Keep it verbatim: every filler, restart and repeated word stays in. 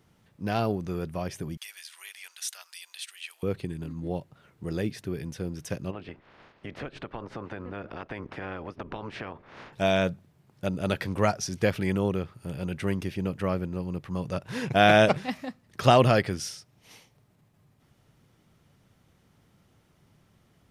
Now the advice that we give is really understand the industries you're working in and what relates to it in terms of technology. You touched upon something that I think uh, was the bombshell. Uh, and, and a congrats is definitely in order, and a drink if you're not driving. I don't want to promote that. Uh, Cloud Hikers.